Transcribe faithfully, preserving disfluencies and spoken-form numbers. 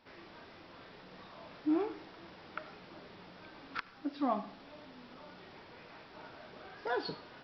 Hmm? What's wrong? Yes.